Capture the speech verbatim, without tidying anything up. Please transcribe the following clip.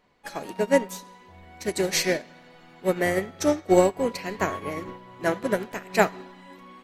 考一个问题，这就是我们中国共产党人能不能打仗？